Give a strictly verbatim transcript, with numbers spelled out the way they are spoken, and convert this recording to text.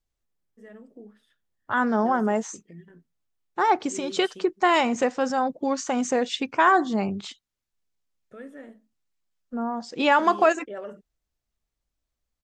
fizeram um curso. Ah, não, é mais. Ah, que sentido que tem? Você fazer um curso sem certificado, gente? Pois é. Nossa. E é uma coisa. Ela...